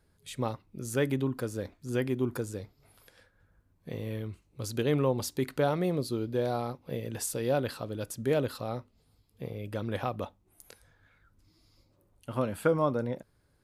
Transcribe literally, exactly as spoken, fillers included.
שמע, זה גידול כזה, זה גידול כזה. מסבירים לו מספיק פעמים, אז הוא יודע לסייע לך ולהצביע לך גם להבא. נכון, יפה מאוד. אני,